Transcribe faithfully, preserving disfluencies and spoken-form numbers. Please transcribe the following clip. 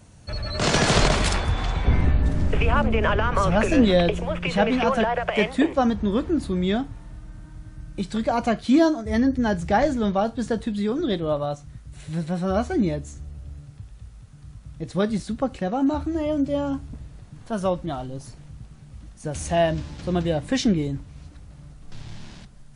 Sie haben den Alarm ausgelöst. Was denn jetzt? Ich, muss ich hab ihn leider beenden. Der Typ war mit dem Rücken zu mir. Ich drücke attackieren und er nimmt ihn als Geisel und wartet, bis der Typ sich umdreht, oder was? Was, was war das denn jetzt? Jetzt wollte ich es super clever machen, ey, und der versaut mir alles. Dieser Sam. Soll mal wieder fischen gehen?